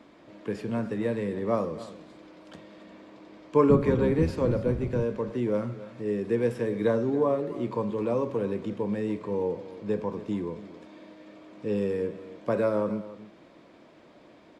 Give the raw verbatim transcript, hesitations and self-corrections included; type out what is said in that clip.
presión arterial elevados. Por lo que el regreso a la práctica deportiva eh, debe ser gradual y controlado por el equipo médico deportivo. Eh, para